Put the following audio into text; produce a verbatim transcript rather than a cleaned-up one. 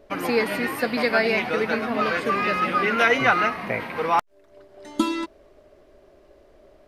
C S C सभी जगह ये एक्टिविटीज़ हम लोग शुरू करते हैं।